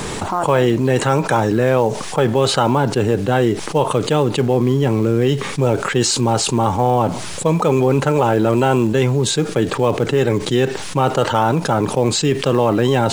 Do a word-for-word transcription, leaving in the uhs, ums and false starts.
ค่อยในทางกายแล้วค่อยบ่สามารถจะเฮ็ดได้พวกเขาเจ้าจะบ่มีหยังเลยเมื่อคริสต์มาสมาฮอดความกังวลทั้งหลายเหล่านั้นได้รู้สึกไปทั่วประเทศอังกฤษมาตรฐานการครองชีพตลอดระยะ